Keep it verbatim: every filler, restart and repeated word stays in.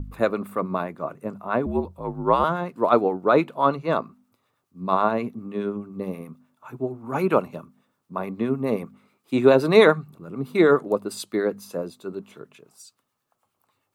heaven from my God, and I will arise, I will write on him my new name. I will write on him my new name. He who has an ear, let him hear what the Spirit says to the churches.